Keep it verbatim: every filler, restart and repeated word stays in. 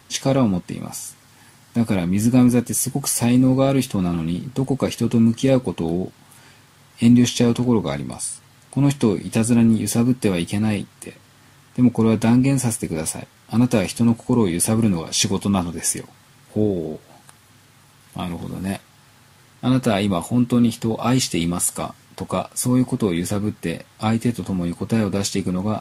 力を持っています。だから水上座ってすごく才能がある人なのに、どこか人と向き合うことを遠慮しちゃうところがあります。この人をいたずらに揺さぶってはいけないって。でもこれは断言させてください。あなたは人の心を揺さぶるのが仕事なのですよ。ほう。なるほどね。あなたは今本当に人を愛していますかとか、そういうことを揺さぶって相手と共に答えを出していくのが